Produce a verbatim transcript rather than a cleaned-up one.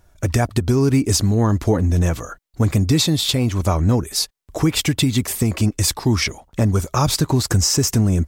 Adaptability is more important than ever. When conditions change without notice, quick strategic thinking is crucial. And with obstacles consistently impending,